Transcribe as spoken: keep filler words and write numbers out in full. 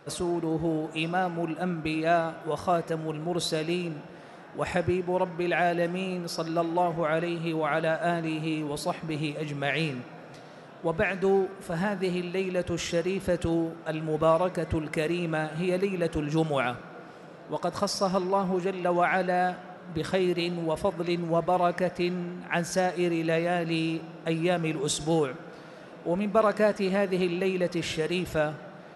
رسوله إمام الأنبياء وخاتم المرسلين وحبيب رب العالمين صلى الله عليه وعلى آله وصحبه أجمعين. وبعد، فهذه الليلة الشريفة المباركة الكريمة هي ليلة الجمعة، وقد خصها الله جل وعلا بخير وفضل وبركة عن سائر ليالي أيام الأسبوع. ومن بركات هذه الليلة الشريفة